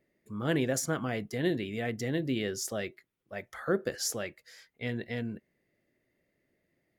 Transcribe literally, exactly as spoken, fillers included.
money. That's not my identity. The identity is like, like purpose, like, and, and